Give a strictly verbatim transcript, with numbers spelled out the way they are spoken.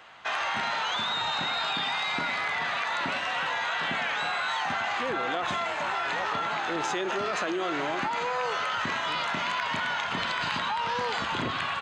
Qué golazo. El centro de Castañón, ¿no?